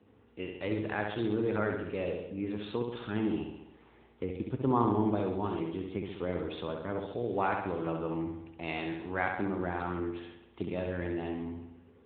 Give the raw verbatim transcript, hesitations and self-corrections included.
it, it's actually really hard to get. These are so tiny. If you put them on one by one, it just takes forever. So I grab a whole whack load of them and wrap them around together and then